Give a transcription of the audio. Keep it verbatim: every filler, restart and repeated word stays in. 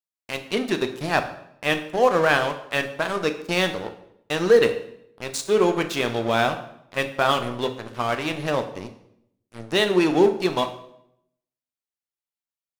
and into the cabin, and poured around, and found the candle, and lit it, and stood over Jim a while, and found him looking hearty and healthy. And then we woke him up